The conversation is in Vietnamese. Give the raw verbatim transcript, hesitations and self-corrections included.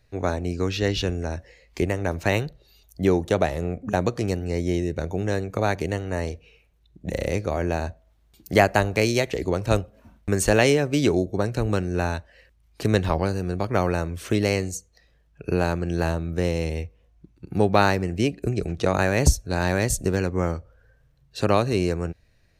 và negotiation là kỹ năng đàm phán. Dù cho bạn làm bất kỳ ngành nghề gì thì bạn cũng nên có ba kỹ năng này để gọi là gia tăng cái giá trị của bản thân. Mình sẽ lấy ví dụ của bản thân mình là khi mình học thì mình bắt đầu làm freelance, là mình làm về mobile, mình viết ứng dụng cho iOS, là iOS developer. Sau đó thì mình